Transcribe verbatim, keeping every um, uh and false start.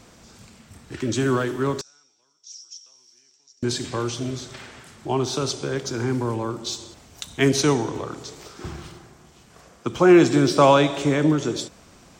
It can generate real-time alerts for stolen vehicles, missing persons, wanted suspects, and Amber Alerts, and Silver Alerts. The plan is to install eight cameras at